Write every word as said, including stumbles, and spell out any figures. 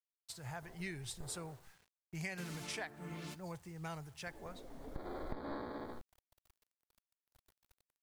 to have it used. And so he handed him a check. You know what the amount of the check was?